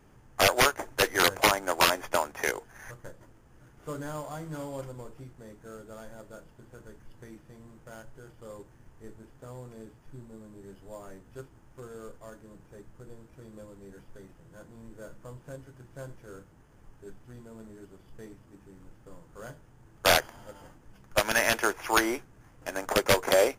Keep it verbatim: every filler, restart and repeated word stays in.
artwork that you're okay. applying the rhinestone to. Okay. So now I know on the motif maker that I have that specific spacing factor, so if the stone is two millimeters wide, just for argument's sake, put in three millimeter spacing. That means that from center to center, there's three millimeters of space between the stone, correct? Correct. Okay. I'm going to enter three and then click OK.